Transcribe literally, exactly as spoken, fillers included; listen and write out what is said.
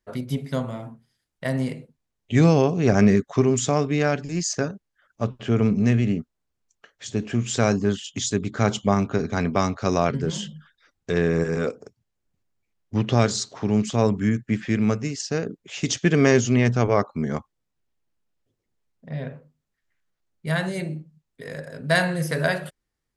bir diploma. Yani Yo, yani kurumsal bir yer değilse, atıyorum ne bileyim, işte Turkcell'dir, işte birkaç banka, hani hı hı, bankalardır. Ee, Bu tarz kurumsal büyük bir firma değilse hiçbir mezuniyete bakmıyor. evet. Yani e, ben mesela